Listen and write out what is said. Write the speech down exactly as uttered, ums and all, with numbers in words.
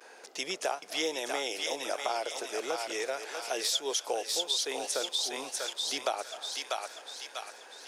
L'attività viene meno una parte della fiera al suo scopo senza alcun dibattito.